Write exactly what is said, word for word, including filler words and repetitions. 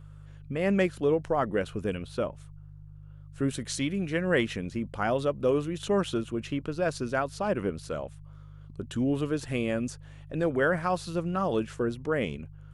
Man makes little progress within himself. Through succeeding generations, he piles up those resources which he possesses outside of himself, the tools of his hands, and the warehouses of knowledge for his brain,